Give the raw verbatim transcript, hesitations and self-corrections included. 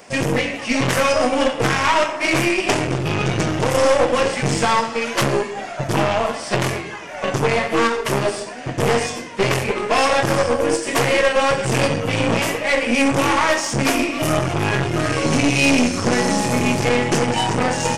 To think you know about me. Oh, what you saw me do or say when I was yesterday. All I know is today the Lord took me in and He washed me. He cleansed me in His precious